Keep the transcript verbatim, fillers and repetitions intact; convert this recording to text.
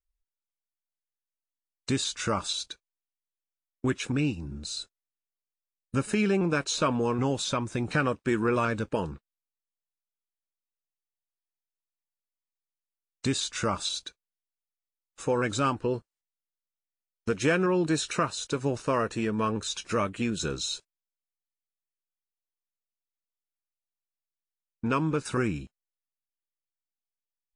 Distrust. Which means the feeling that someone or something cannot be relied upon. Distrust. For example, the general distrust of authority amongst drug users. Number three.